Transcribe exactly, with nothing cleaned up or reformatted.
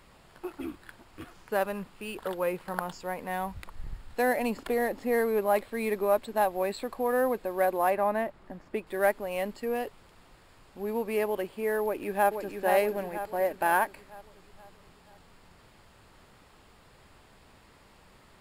seven feet away from us right now. If there are any spirits here, we would like for you to go up to that voice recorder with the red light on it and speak directly into it. We will be able to hear what you have what to you say have, when we play it back.